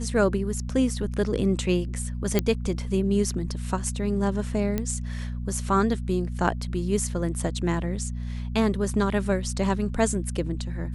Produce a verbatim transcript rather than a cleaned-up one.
Missus Roby was pleased with little intrigues, was addicted to the amusement of fostering love affairs, was fond of being thought to be useful in such matters, and was not averse to having presents given to her.